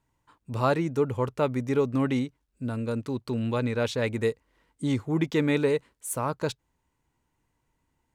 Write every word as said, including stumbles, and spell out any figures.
ಭಾರೀ ದೊಡ್ಡ್ ಹೊಡ್ತ ಬಿದ್ದಿರೋದ್ ನೋಡಿ ನಂಗಂತೂ ತುಂಬಾ ನಿರಾಶೆ ಆಗಿದೆ. ಈ ಹೂಡಿಕೆ ಮೇಲೆ ಸಾಕಷ್ಟ್